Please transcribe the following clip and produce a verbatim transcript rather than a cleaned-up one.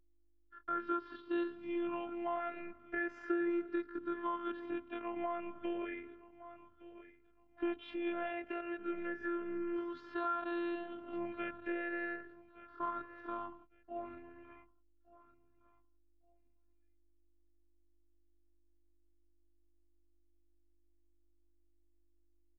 Aș vrea să citesc din roman Pesărit de câteva versete, roman doi, căci înaintea lui Dumnezeu nu se are în vedere fața omului.